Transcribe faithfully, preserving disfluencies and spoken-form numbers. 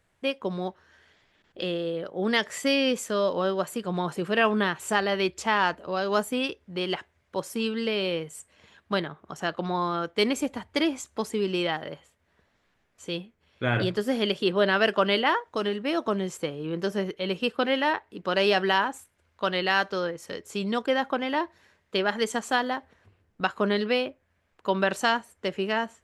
como eh, un acceso o algo así, como si fuera una sala de chat o algo así, de las posibles, bueno, o sea, como tenés estas tres posibilidades, ¿sí? Y Claro. entonces elegís, bueno, a ver, con el A, con el B o con el C. Y entonces elegís con el A y por ahí hablás con el A, todo eso. Si no quedás con el A, te vas de esa sala, vas con el B, conversás, te fijás